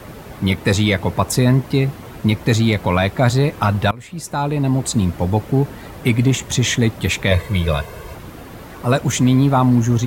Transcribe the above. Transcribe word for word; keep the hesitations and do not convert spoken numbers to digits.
Někteří jako pacienti, někteří jako lékaři a další stáli nemocným po boku, i když přišly těžké chvíle. Ale už nyní vám můžu říct,